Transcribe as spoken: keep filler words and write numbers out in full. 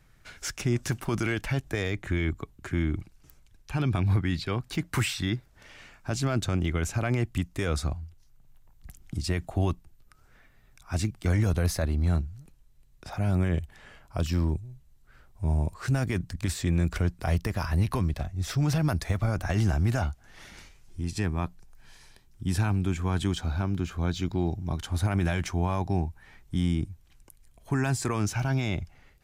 스케이트보드를 탈 때 그, 그 타는 방법이죠. 킥푸시. 하지만 전 이걸 사랑에 빗대어서 이제 곧 아직 열여덟 살이면 사랑을 아주 어, 흔하게 느낄 수 있는 그럴 나이대가 아닐 겁니다. 스무 살만 돼봐야 난리 납니다. 이제 막 이 사람도 좋아지고 저 사람도 좋아지고 막 저 사람이 날 좋아하고 이 혼란스러운 사랑의